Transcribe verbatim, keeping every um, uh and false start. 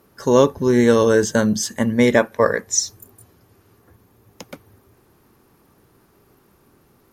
Colloquialisms and made-up words.